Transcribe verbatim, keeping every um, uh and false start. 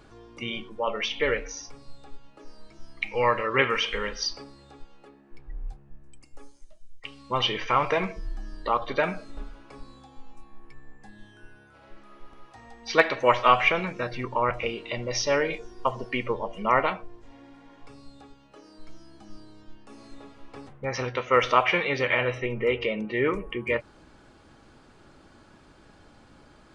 the water spirits or the river spirits. Once we've found them, talk to them. Select the fourth option, that you are a emissary of the people of Narda. Then select the first option, is there anything they can do to get